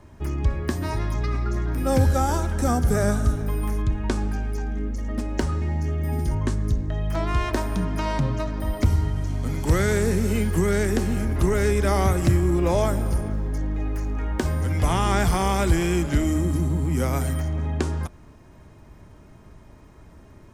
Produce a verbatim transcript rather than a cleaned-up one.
No God compares. And great, great, great are you, Lord. And my hallelujah.